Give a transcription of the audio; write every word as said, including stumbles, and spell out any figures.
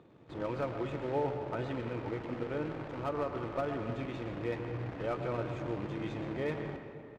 지금 영상 보시고 관심 있는 고객분들은 좀 하루라도 좀 빨리 움직이시는 게, 예약 전화 주시고 움직이시는 게